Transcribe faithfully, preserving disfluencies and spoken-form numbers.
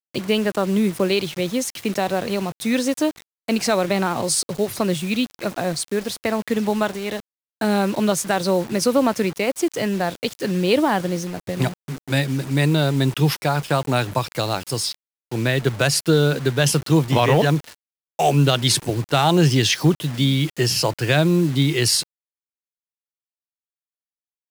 Ik denk dat dat nu volledig weg is. Ik vind haar daar heel matuur zitten. En ik zou haar bijna als hoofd van de jury, of uh, speurderspanel kunnen bombarderen. Um, omdat ze daar zo met zoveel maturiteit zit en daar echt een meerwaarde is in dat panel. Ja, mijn, mijn, uh, mijn troefkaart gaat naar Bart Canaerts. Dat is voor mij de beste, de beste troef die Waarom? ik heb. Omdat die spontaan is, die is goed, die is zat rem, die is